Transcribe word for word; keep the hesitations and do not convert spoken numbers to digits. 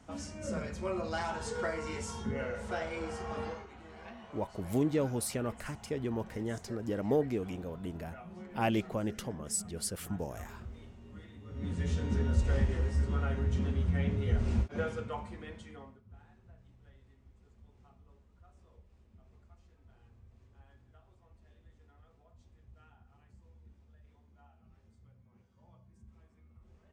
So it's one of the loudest, craziest phase wa kuvunja uhusiano kati ya Jomo Kenyatta na Jaramogi Oginga Odinga alikuwa ni Thomas Joseph Mboya. Musicians in Australia. This is when I originally came here. There's a documentary on the band that he played in, which was called Pablo Picasso, a percussion band, and that was on television, and I watched it that, and I saw him play on that, and I just went, my God, this guy's incredible.